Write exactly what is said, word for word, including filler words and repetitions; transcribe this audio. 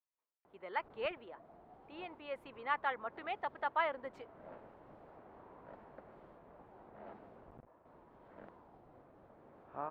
இதெல்லாம் கேள்வியா? டிஎன்பிஎஸ்சி வினாத்தாள் மட்டுமே தப்பு தப்பா இருந்துச்சு.